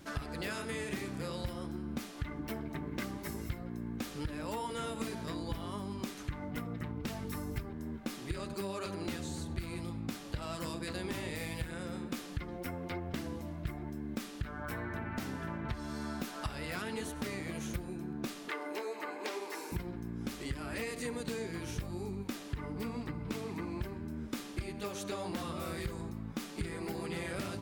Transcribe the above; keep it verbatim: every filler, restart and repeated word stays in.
огнями река ламп, неоновых ламп. Бьет город мне в спину, торопит меня, а я не спешу, я этим дышу. И то, что мое, ему не